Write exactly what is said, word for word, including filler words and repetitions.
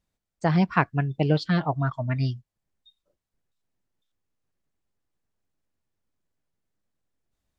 จะให้ผักมันเป็นรสชาติออกมาของมันเอง